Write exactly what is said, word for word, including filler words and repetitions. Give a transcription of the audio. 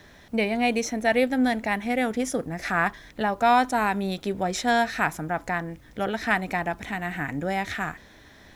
เดี๋ยวยังไงดิฉันจะรีบดำเนินการให้เร็วที่สุดนะคะแล้วก็จะมีกิฟต์วอเชอร์ค่ะสำหรับการลดราคาในการรับประทานอาหารด้วยค่ะ